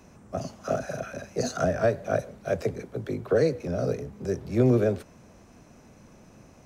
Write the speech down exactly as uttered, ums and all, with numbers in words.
Well, uh, yeah, I, I, I think it would be great, you know, that, that you move in